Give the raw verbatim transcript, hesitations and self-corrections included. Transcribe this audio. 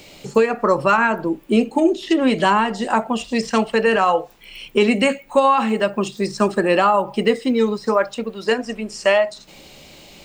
Foi aprovado em continuidade à Constituição Federal. Ele decorre da Constituição Federal, que definiu no seu artigo duzentos e vinte e sete